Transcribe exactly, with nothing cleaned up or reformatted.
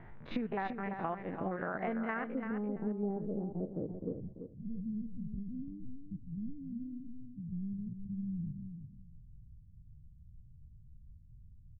to get myself in order. And that is why I love it.